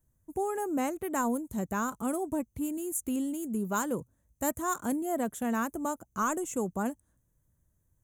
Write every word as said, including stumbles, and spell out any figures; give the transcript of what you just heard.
પૂર્ણ મેલ્ટડાઉન થતાં અણુભઠ્ઠીની સ્ટીલની દિવાલો તથા અન્ય રક્ષણાત્મક આડશો પણ